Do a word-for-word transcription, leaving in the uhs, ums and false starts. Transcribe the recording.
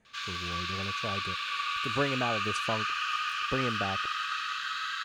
for Roy. They're going to try to, to bring him out of this funk, bring him back.